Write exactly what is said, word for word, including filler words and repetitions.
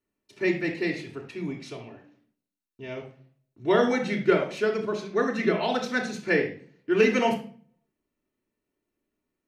paid vacation for two weeks somewhere. You know, where would you go? Show the person, where would you go? All expenses paid. You're leaving on